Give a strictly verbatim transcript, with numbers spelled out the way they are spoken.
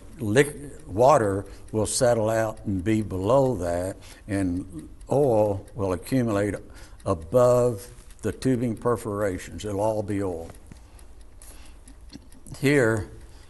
water will settle out and be below that, and oil will accumulate above the tubing perforations. It'll all be oil. Here